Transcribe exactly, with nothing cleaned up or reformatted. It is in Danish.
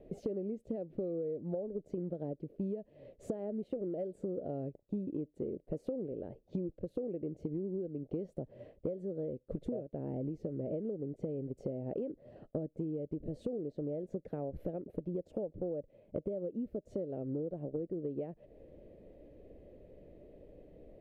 journalist her på øh, Morgenrutinen på Radio fire, så er missionen altid at give et øh, personligt, eller hive et personligt interview ud af mine gæster. Det er altid øh, kultur, der er ligesom anledning til at invitere jer ind, og det er det personlige, som jeg altid graver frem, fordi jeg tror på, at, at der hvor I fortæller om noget, der har rykket ved jer,